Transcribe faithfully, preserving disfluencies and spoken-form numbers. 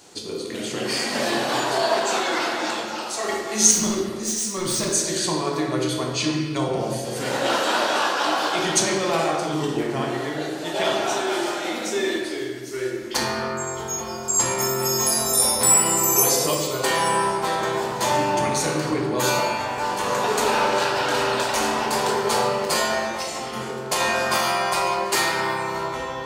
Those constraints. Sorry, this is, the most, this is the most sensitive song I do. I just went jump knob off the thing. You can take the lad out of the room, can't you? You can't. Two, two, three. Nice touch there. twenty-seven quid, well spent.